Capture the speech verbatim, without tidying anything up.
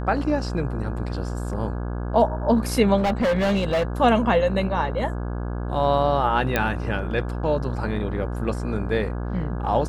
빨리 하시는 분이 한 분 계셨었어. 어, 혹시 뭔가 별명이 래퍼랑 관련된 거 아니야? 어, 아니야, 아니야. 래퍼도 당연히 우리가 불렀었는데 응. 아웃